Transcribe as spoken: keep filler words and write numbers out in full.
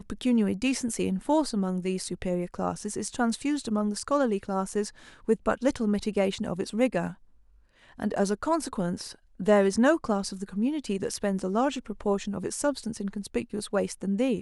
pecuniary decency in force among these superior classes is transfused among the scholarly classes with but little mitigation of its rigour, and as a consequence there is no class of the community that spends a larger proportion of its substance in conspicuous waste than these.